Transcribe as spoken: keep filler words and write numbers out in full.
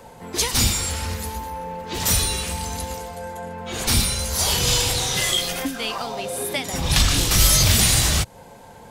They always said I